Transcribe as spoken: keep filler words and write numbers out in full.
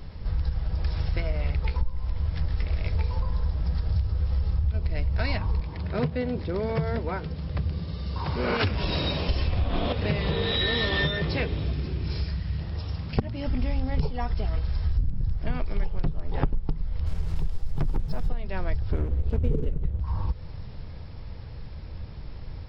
Back. Back. Okay. Oh yeah. Open door one. Open door two. Can it be open during emergency lockdown? Oh, my microphone's falling down. Stop falling down, microphone. Stop being a dick.